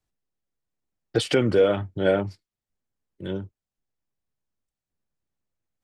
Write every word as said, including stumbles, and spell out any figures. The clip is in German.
Das stimmt, ja, ja, ja.